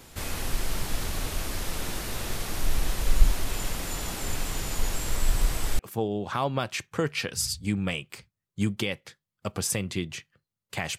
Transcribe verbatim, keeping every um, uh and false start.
For how much purchase you make, you get a percentage cash